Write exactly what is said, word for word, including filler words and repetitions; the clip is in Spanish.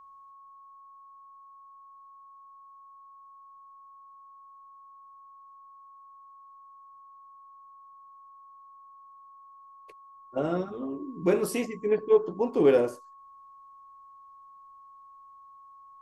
Ah, bueno, sí, sí tienes todo tu punto, verás.